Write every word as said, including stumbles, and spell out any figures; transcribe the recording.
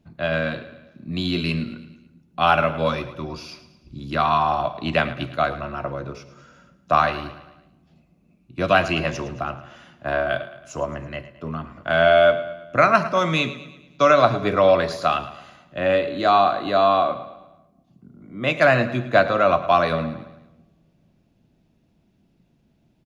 Niilin arvoitus ja idän pikkajunan arvoitus tai jotain siihen suuntaan suomennettuna. Branagh toimii todella hyvin roolissaan ja, ja meikäläinen tykkää todella paljon